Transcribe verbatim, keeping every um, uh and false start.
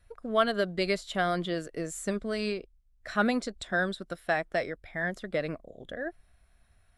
think one of the biggest challenges is simply coming to terms with the fact that your parents are getting older.